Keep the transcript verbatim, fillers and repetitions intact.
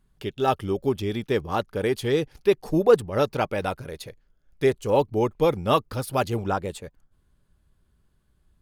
કેટલાક લોકો જે રીતે વાત કરે છે તે ખૂબ જ બળતરા પેદા કરે છે. તે ચોકબોર્ડ પર નખ ઘસવા જેવું લાગે છે.